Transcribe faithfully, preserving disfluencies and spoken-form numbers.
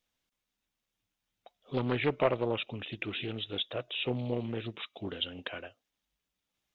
La major part de les constitucions d'estat són molt més obscures encara.